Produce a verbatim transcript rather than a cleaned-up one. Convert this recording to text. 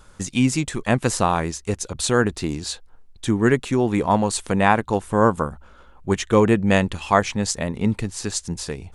It is easy to emphasize its absurdities, to ridicule the almost fanatical fervor which goaded men to harshness and inconsistency.